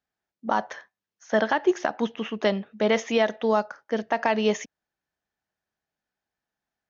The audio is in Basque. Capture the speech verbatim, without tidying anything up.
Bat, zergatik zapuztu zuten bereziartuak gertakari ez izan?